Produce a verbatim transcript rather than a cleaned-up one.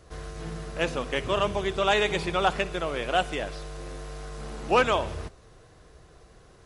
Eso, que corra un poquito el aire, que si no la gente no ve. Gracias. Bueno.